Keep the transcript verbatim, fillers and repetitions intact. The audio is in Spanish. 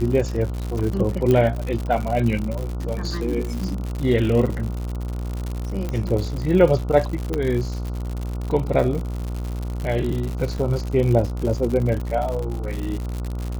difícil de hacer, sobre todo por la, el tamaño, ¿no? Entonces, y el horno. Sí, Entonces, sí, lo más práctico es comprarlo. Hay personas que en las plazas de mercado o ahí